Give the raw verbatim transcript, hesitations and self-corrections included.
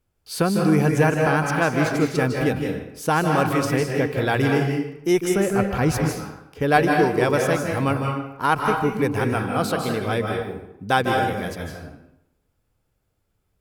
सन् दुई हजार पाँचका विश्व च्याम्पियन सान मर्फी सहितका खेलाडीले एक सय अट्ठाइसमा खेलाडीको व्यावसायिक भ्रमण आर्थिक रूपले धान्न नसकिने भएको दावी गरेका छन्।